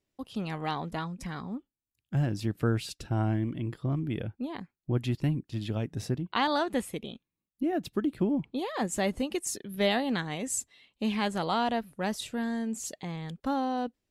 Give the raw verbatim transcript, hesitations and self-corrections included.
walking around downtown. Ah, it's your first time in Colombia. Yeah. What'd you think? Did you like the city? I love the city. Yeah, it's pretty cool. Yes, I think it's very nice. It has a lot of restaurants and pubs.